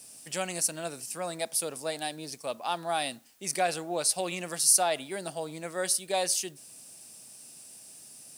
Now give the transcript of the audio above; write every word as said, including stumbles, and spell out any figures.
for joining us on another thrilling episode of Late Night Music Club. I'm Ryan. These guys are wuss. Whole Universe Society. You're in the Whole Universe. You guys should